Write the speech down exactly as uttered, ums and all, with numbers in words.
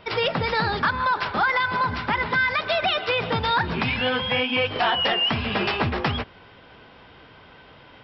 ఈ రోజే ఏకాదశి